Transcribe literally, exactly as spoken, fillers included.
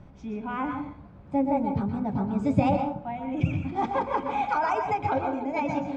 喜欢。站在你旁边的旁边是谁？怀疑你。好了，一直在考验你的耐心。